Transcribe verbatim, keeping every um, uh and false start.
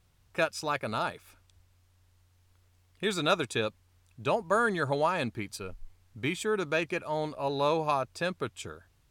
Cuts like a knife. Here's another tip. Don't burn your Hawaiian pizza. Be sure to bake it on aloha temperature.